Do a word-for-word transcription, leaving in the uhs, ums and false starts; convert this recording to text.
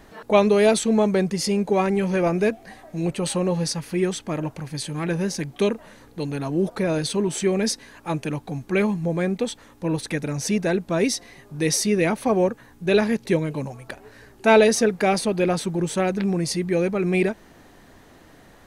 Cuando ya suman veinticinco años de Bandet, muchos son los desafíos para los profesionales del sector, donde la búsqueda de soluciones ante los complejos momentos por los que transita el país decide a favor de la gestión económica. Tal es el caso de la sucursal del municipio de Palmira,